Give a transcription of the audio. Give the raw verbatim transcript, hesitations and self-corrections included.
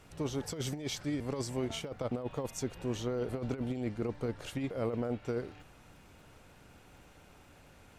którzy coś wnieśli w rozwój świata, naukowcy, którzy wyodrębnili grupy krwi, elementy